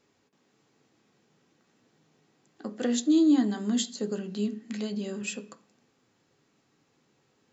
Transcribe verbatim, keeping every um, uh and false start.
упражнения на мышцы груди для девушек